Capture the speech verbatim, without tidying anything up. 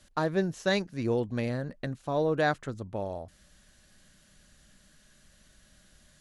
Ivan thanked the old man and followed after the ball.